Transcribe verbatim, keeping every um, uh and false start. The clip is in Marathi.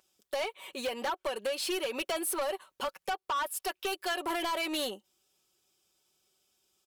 ते यंदा परदेशी रेमिटन्सवर फक्त पाच टक्के कर भरणार आहे मी.